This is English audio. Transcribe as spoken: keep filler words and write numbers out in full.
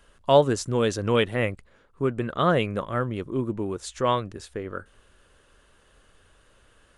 All this noise annoyed Hank, who had been eyeing the army of Oogaboo with strong disfavor.